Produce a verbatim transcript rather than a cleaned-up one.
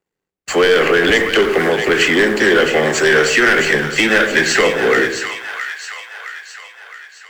Fue reelecto como presidente de la Confederación Argentina de Softball.